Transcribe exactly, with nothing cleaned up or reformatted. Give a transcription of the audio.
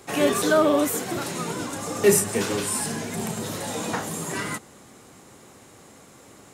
Geht's los? Es geht los.